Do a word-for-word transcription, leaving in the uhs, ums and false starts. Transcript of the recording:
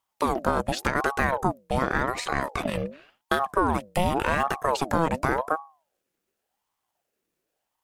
Teen kaapista otetaan kuppia aluslautanen. En kuule teen ääntä, kun se kaadetaan kuppiin.